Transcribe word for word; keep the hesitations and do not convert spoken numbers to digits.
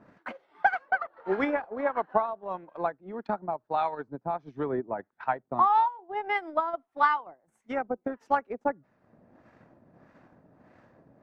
Well, we ha we have a problem. Like you were talking about flowers. Natasha's really like hyped on. All women love flowers. Yeah, but it's like it's like.